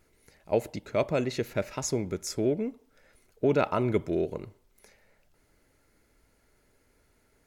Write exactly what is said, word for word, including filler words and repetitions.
auf die körperliche Verfassung bezogen oder angeboren?